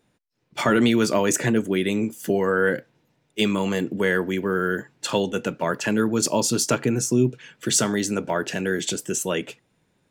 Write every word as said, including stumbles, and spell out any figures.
part of me was always kind of waiting for a moment where we were told that the bartender was also stuck in this loop. For some reason, the bartender is just this like